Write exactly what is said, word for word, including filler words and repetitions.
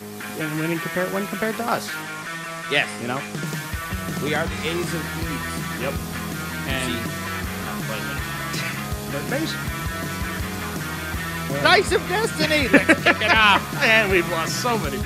And when compared when compared to us. Yes. You know? We are the A's of Thieves. Yep. And third base. Dice of Destiny! Let's kick it off. And we've lost so many